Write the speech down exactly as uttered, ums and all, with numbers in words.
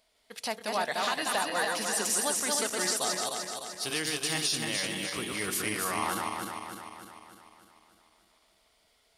To protect the water. How does that work? Because it's a slippery, slippery slope. So there's a tension there, and you put your finger on.